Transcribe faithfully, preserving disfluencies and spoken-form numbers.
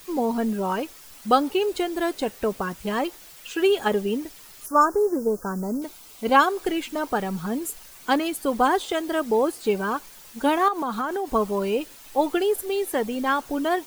મોહન રોય, બંકિમચંદ્ર ચટ્ટોપાધ્યાય, શ્રી અરવિંદ, સ્વામી વિવેકાનંદ, રામકૃષ્ણ પરમહંસ અને સુભાષચંદ્ર બોઝ જેવા ઘણા મહાનુભાવોએ ઓગણીસમી સદીના પુનર્